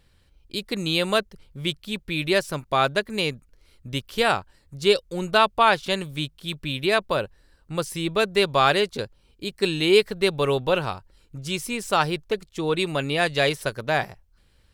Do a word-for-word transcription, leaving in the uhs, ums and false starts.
इक नियमत विकिपीडिया संपादक ने दिक्खेआ जे उं'दा भाशन विकिपीडिया पर मसीबत दे बारे च इक लेख दे बरोबर हा जिसी साहित्यक चोरी मन्नेआ जाई सकदा ऐ।